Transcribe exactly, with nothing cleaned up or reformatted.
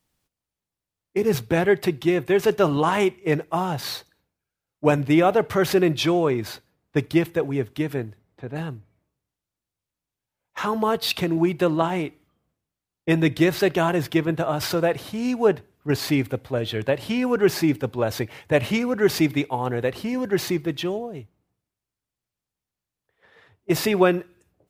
It is better to give. There's a delight in us when the other person enjoys the gift that we have given to them. How much can we delight in the gifts that God has given to us so that He would receive the pleasure, that He would receive the blessing, that He would receive the honor, that He would receive the joy? You see, when